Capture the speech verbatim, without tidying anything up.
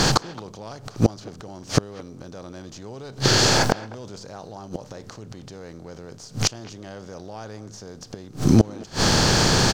could look like once we've gone through and, and done an energy audit, and we'll just outline what they could be doing, whether it's changing over their lighting to, to be more energy.